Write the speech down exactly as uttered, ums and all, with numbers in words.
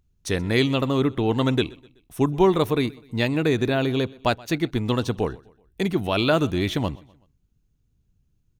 ചെന്നൈയിൽ നടന്ന ഒരു ടൂർണമെന്റിൽ ഫുട്ബോൾ റഫറി ഞങ്ങടെ എതിരാളികളെ പച്ചയ്ക്ക് പിന്തുണച്ചപ്പോൾ എനിക്ക് വല്ലാതെ ദേഷ്യം വന്നു.